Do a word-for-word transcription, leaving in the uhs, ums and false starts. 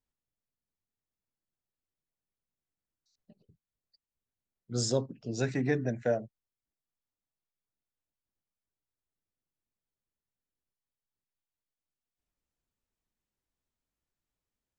بالظبط، ذكي جدا فعلا.